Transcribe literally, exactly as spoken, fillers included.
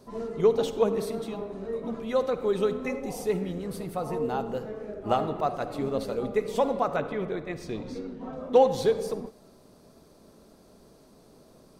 E outras coisas nesse sentido. E outra coisa, oitenta e seis meninos sem fazer nada lá no Patativa da Saré. Só no Patativa tem oitenta e seis. Todos eles são